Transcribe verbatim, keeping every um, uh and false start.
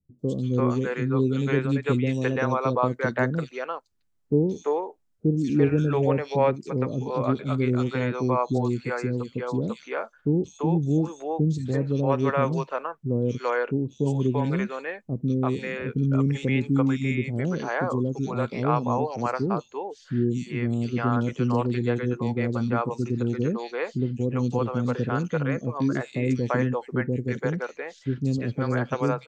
तो तो अंग्रेजों अंग्रेजों अंग्रेजों ने जब अंग्रेजों ये ने जब ये जलियांवाला बाग पे जलियांवाला बाग अटैक पे कर दिया अटैक ना, कर दिया ना, तो तो फिर फिर लोगों ने लोगों ने बहुत बहुत मतलब मतलब अ, अ- अग- अग- अंग्रेजों का अंग्रेजों अपोज का किया, अपोज ये सब किया, ये किया, वो सब सब किया, वो किया। सब किया। तो तो फिर वो वो वो सिंस बहुत सिंस बड़ा बहुत वो बड़ा था ना वो था ना लॉयर, लॉयर, तो उसको तो उसको अंग्रेजों ने अंग्रेजों ने अपने अपने अपनी मेन अपनी मेन कमेटी में कमेटी में बिठाया, उसको बिठाया, बोला उसको कि बोला आप कि आओ आप हमारे आओ साथ हमारा दो। साथ दो। ये ये यहाँ के जो यहाँ के नॉर्थ जो इंडिया के नॉर्थ जो इंडिया लोग के हैं, जो लोग हैं, पंजाब पंजाब अमृतसर के जो अमृतसर के लोग जो हैं, लोग हैं, ये लोग बहुत ये लोग हमें बहुत हमें परेशान कर रहे परेशान हैं, तो कर रहे हम हैं, तो हम ऐसी एक ऐसी फाइल एक फाइल डॉक्यूमेंट प्रिपेयर डॉक्यूमेंट करते प्रिपेयर हैं करते हैं जिसमें हम ऐसा जिसमें हम बता ऐसा सकें बता